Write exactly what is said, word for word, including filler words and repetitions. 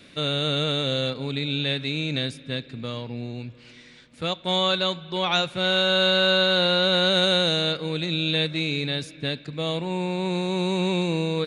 للذين استكبروا فقال الضعفاء للذين استكبروا